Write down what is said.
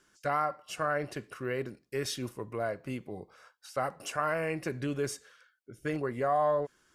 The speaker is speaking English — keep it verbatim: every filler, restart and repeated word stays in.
Stop trying to create an issue for Black people. Stop trying to do this thing where y'all